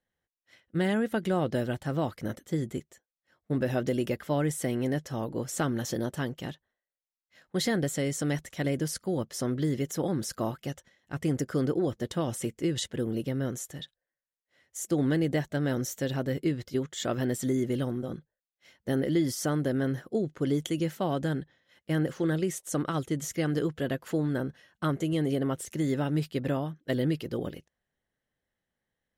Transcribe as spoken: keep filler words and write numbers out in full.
Mary var glad över att ha vaknat tidigt. Hon behövde ligga kvar i sängen ett tag och samla sina tankar. Hon kände sig som ett kaleidoskop som blivit så omskakat att det inte kunde återta sitt ursprungliga mönster. Stommen i detta mönster hade utgjorts av hennes liv i London. Den lysande men opålitlige fadern, en journalist som alltid skrämde upp redaktionen antingen genom att skriva mycket bra eller mycket dåligt.